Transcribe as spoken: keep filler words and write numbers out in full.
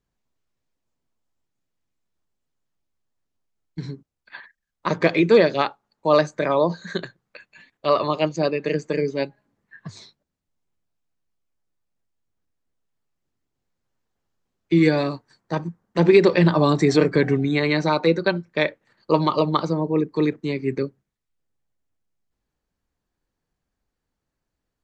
Agak itu ya Kak, kolesterol kalau makan sate terus-terusan. Iya, tapi tapi itu enak banget sih, surga dunianya sate itu kan kayak lemak-lemak sama kulit-kulitnya gitu.